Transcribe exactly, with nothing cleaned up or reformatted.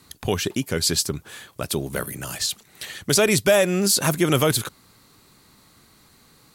Porsche ecosystem. Well, that's all very nice. Mercedes-Benz have given a vote of